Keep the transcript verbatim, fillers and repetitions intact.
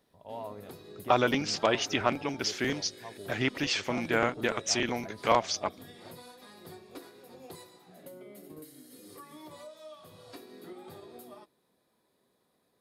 Allerdings weicht die Handlung des Films erheblich von der der Erzählung Grafs ab.